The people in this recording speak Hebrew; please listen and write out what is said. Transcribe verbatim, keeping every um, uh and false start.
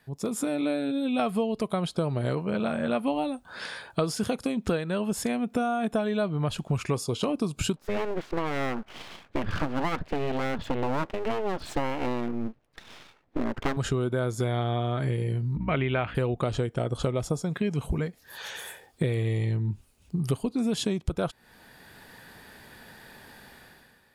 רוצה לעבור אותו כמה שיותר מהר ולעבור הלאה. אז הוא שיחק אותו עם טריינר וסיים את העלילה במשהו כמו שלוש עשרה שעות, אז פשוט ציין בפני החברה הקהילה של וואקינג גיימרס, כמו שהוא יודע זה העלילה הכי ארוכה שהייתה עד עכשיו לאסאסינס קריד וכולי. וחוץ מזה שהתפתח